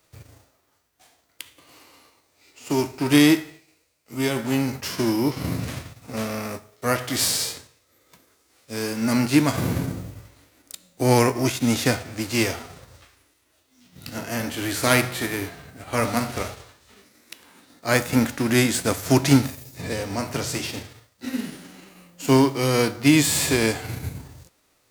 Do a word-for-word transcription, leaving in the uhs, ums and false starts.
So today we are going to uh, practice uh, Namjima or Ushnisha Vijaya uh, and recite uh, her mantra. I think today is the fourteenth uh, mantra session. So uh, these uh,